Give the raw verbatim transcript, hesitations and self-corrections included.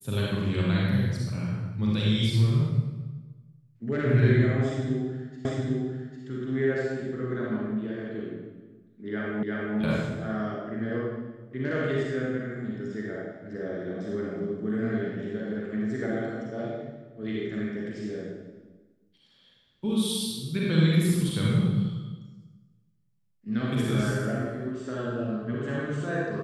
Está la Cordillera Blanca, que es para montañismo, ¿no? Bueno, pero digamos, si tú, si tú tuvieras que programar un viaje a Perú, digamos, Claro. ah, primero, primero a qué ciudad me recomiendas llegar. O sea, digamos, si bueno, vu- vuelo en avión, ¿me, llega- me recomiendas llegar a la capital o directamente a qué ciudad? Pues depende de qué estés buscando. No, ¿Qué pues la estás? verdad a mí me gusta, la, me, o sea, me gusta de todo.